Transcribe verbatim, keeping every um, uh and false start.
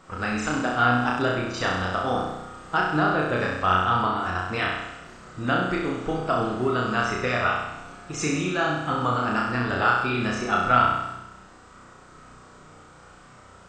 na isang daan at labing siyam na taon at nadagdagan pa ang mga anak niya. Nang pitumpung taong gulang na si Terah, isinilang ang mga anak niyang lalaki na si Abram,